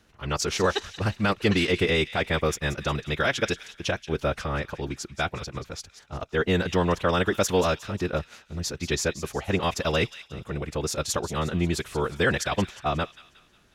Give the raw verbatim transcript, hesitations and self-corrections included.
I'm not so sure. Mount Kimby, a k a. Kai Campos, and Dominic Maker. I actually got to, to chat with uh, Kai a couple of weeks back when I was at MozFest uh, up there in Durham, North Carolina. Great festival. Uh, Kai did a, a nice uh, D J set before heading off to L A, uh, according to what he told us, uh, to start working on uh, new music for their next album. Uh, Mount